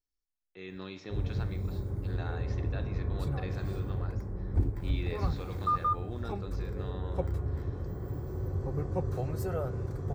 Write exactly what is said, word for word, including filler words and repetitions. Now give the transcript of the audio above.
Eh, no hice muchos amigos. En la distrital hice como tres amigos nomás. Y de eso solo conservo uno, entonces no... 범, 범, 범술한